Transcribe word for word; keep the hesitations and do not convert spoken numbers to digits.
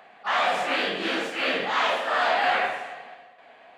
I scream, you scream, life for Earth.